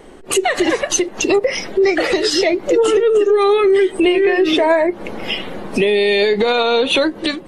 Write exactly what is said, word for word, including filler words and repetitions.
Nigga shark. What is wrong with Nigga shark. Nigga shark.